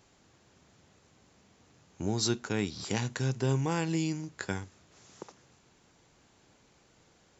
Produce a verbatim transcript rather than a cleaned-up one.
музыка ягода малинка